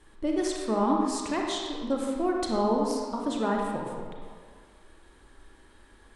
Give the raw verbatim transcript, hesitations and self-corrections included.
Biggest Frog stretched the four toes of his right forefoot.